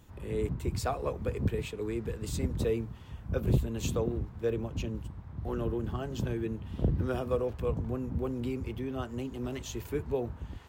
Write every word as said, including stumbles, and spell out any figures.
uh, takes that little bit of pressure away. But at the same time, everything is still very much in on our own hands now, and, and we have our oper- one one game to do that, ninety minutes of football.